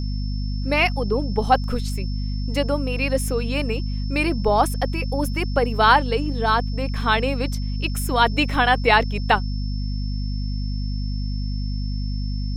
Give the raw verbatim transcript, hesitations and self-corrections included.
ਮੈਂ ਉਦੋਂ ਬਹੁਤ ਖੁਸ਼ ਸੀ ਜਦੋਂ ਮੇਰੇ ਰਸੋਈਏ ਨੇ ਮੇਰੇ ਬੌਸ ਅਤੇ ਉਸ ਦੇ ਪਰਿਵਾਰ ਲਈ ਰਾਤ ਦੇ ਖਾਣੇ ਵਿੱਚ ਇੱਕ ਸੁਆਦੀ ਖਾਣਾ ਤਿਆਰ ਕੀਤਾ।